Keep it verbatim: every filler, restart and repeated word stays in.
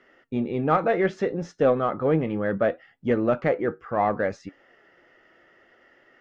In, in not that you're sitting still, not going anywhere, but you look at your progress.